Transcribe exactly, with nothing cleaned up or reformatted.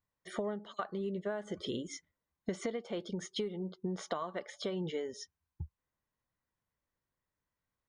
foreign partner universities, facilitating student and staff exchanges.